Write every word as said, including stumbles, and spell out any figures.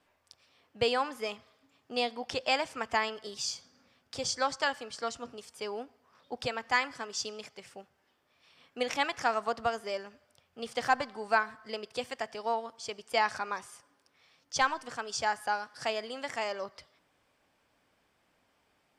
ביום זה נהרגו כ-אלף מאתיים איש, כ-שלושת אלפים ושלוש מאות נפצעו וכ-מאתיים וחמישים נחטפו. מלחמת חרבות ברזל נפתחה בתגובה למתקפת הטרור שביצע החמאס. תשע מאות וחמישה עשר חיילים וחיילות